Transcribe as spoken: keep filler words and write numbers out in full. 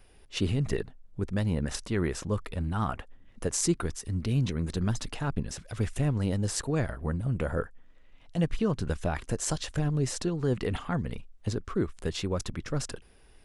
She hinted, with many a mysterious look and nod, that secrets endangering the domestic happiness of every family in the square were known to her, and appealed to the fact that such families still lived in harmony as a proof that she was to be trusted.